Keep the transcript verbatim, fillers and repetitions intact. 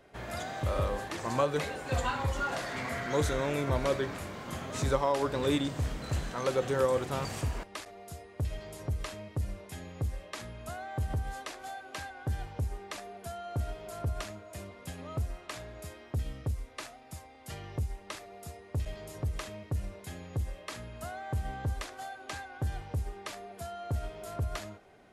Uh, my mother, most and only my mother. She's a hard-working lady. I look up to her all the time.